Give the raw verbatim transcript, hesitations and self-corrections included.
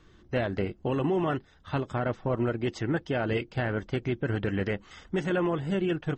däldi. Ol umuman halkara forumlar geçirmek ýaly käbir teklipler hödürledi. Meselem ol her ýyl Türk